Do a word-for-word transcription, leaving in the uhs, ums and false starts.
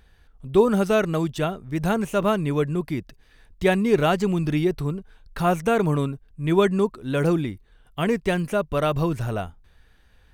दोन हजार नऊच्या विधानसभा निवडणुकीत त्यांनी राजमुंद्री येथून खासदार म्हणून निवडणूक लढवली आणि त्यांचा पराभव झाला.